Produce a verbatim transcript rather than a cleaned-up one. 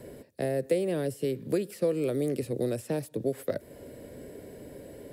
Teine asi, võiks olla mingisugune säästupuhver.